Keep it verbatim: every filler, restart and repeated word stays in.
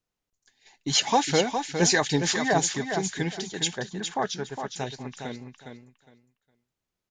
Ich hoffe, ich hoffe, dass wir auf den Frühjahrsgipfeln künftig entsprechende Fortschritte verzeichnen können.